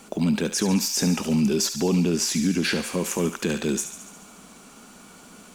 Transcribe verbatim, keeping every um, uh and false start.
Dokumentationszentrum des Bundes jüdischer Verfolgter des